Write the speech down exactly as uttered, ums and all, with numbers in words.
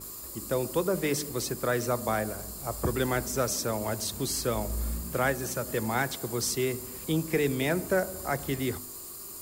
Então, toda vez que você traz à baila a problematização, a discussão, traz essa temática, você incrementa aquele